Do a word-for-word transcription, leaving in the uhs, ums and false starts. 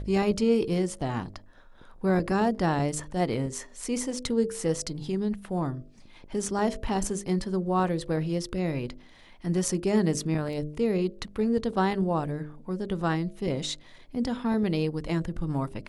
The idea is that where a god dies, that is, ceases to exist in human form, his life passes into the waters where he is buried, and this again is merely a theory to bring the divine water or the divine fish into harmony with anthropomorphic